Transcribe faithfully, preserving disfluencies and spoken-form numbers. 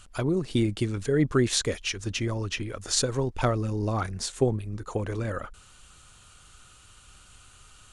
I will here give a very brief sketch of the geology of the several parallel lines forming the Cordillera.